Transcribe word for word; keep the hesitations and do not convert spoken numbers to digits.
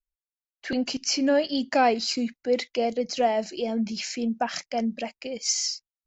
Dwi'n cytuno i gau llwybr ger y dref i amddiffyn bachgen bregus.